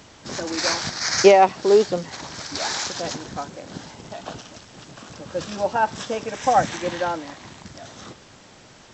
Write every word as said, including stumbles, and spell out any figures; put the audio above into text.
so we don't... Yeah, lose them. Yeah, put that in your pocket. Okay. Because you will have to take it apart to get it on there.